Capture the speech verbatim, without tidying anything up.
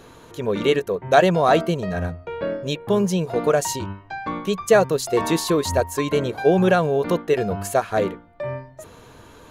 気も入れると誰も相手にならん。日本人誇らしい。ピッチャーとしてじゅっしょうしたついでにホームラン王を取ってるの草生える。